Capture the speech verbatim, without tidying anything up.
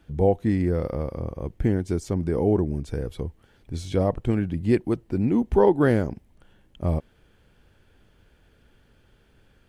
bulky uh, uh, appearance that some of the older ones have. So this is your opportunity to get with the new program. Uh,